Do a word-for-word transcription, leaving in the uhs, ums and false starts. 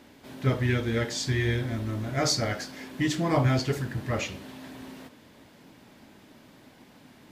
W, the X C, and then the S X, each one of them has different compression.